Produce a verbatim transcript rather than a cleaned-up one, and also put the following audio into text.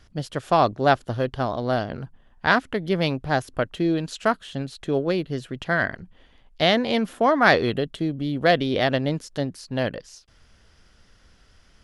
Mister Fogg left the hotel alone, after giving Passepartout instructions to await his return, and inform Aouda to be ready at an instant's notice.